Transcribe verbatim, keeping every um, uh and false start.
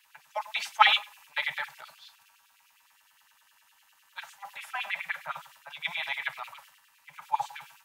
and forty-five negative terms. There are forty-five negative terms that will give me a negative number into positive